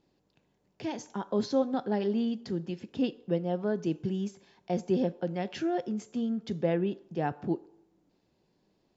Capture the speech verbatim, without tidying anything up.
cats are also not likely to defecate whenever they please as they have a natural instinct to bury their poop